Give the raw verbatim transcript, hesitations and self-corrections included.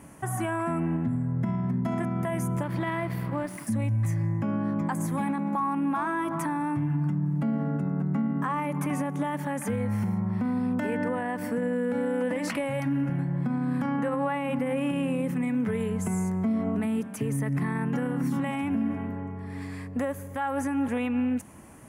I was young, the taste of life was sweet, as when upon my tongue I teased life as if it were a foolish game. The way the evening breeze may tease a kind of flame, the thousand dreams